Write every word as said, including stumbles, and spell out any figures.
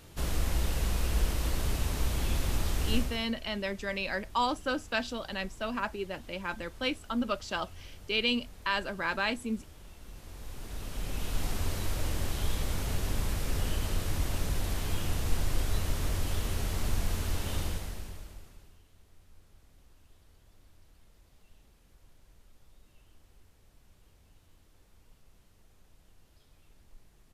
Ethan and their journey are all so special, and I'm so happy that they have their place on the bookshelf. Dating as a rabbi seems